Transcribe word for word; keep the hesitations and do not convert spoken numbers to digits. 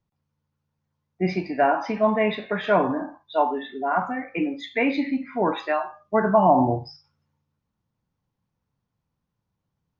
De situatie van deze personen zal dus later in een specifiek voorstel worden behandeld.